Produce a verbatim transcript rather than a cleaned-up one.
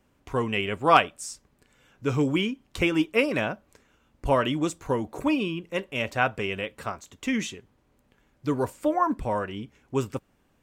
pro-native rights. The Hui Kali'ena Party was pro-Queen and anti-bayonet constitution. The Reform Party was the